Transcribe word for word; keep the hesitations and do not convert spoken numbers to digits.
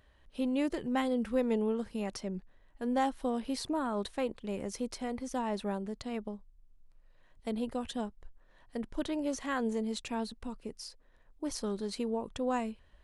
He knew that men and women were looking at him, and therefore he smiled faintly as he turned his eyes round the table. Then he got up, and putting his hands in his trouser pockets, whistled as he walked away.